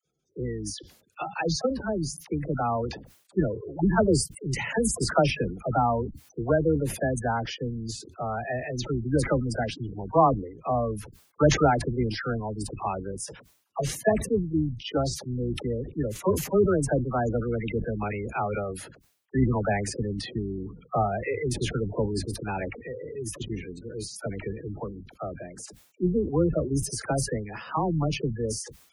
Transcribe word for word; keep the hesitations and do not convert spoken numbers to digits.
is uh, I sometimes think about, you know, we have this intense discussion about whether the Fed's actions uh, and, and sort of the U S government's actions more broadly of retroactively insuring all these deposits effectively just make it, you know, f- further incentivize everyone to get their money out of regional banks and into uh, into sort of globally systematic institutions or systemic important uh, banks. Is it worth at least discussing how much of this